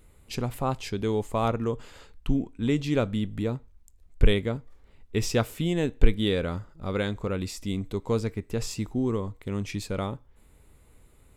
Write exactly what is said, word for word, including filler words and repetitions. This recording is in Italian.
ce la faccio, devo farlo. Tu leggi la Bibbia, prega, e se a fine preghiera avrai ancora l'istinto, cosa che ti assicuro che non ci sarà,